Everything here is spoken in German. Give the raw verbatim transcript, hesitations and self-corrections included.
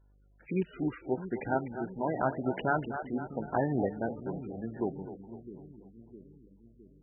Viel Zuspruch bekam dieses neuartige Clansystem von allen Ländern der Union im Globus.